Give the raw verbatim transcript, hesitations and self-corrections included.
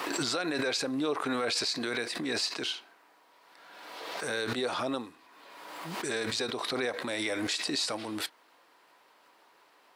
zannedersem New York Üniversitesi'nde öğretim üyesidir. Ee, bir hanım e, bize doktora yapmaya gelmişti İstanbul Müftü.